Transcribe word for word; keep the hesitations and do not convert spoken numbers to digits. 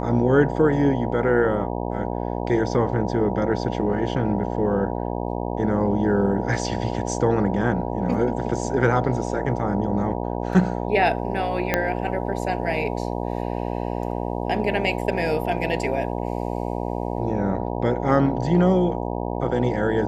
I'm worried for you. You better uh, get yourself into a better situation before, you know, your S U V gets stolen again. You know, if, it's, if it happens a second time, you'll know. Yeah, no, you're one hundred percent right. I'm going to make the move. I'm going to do it. Yeah, but um, do you know of any areas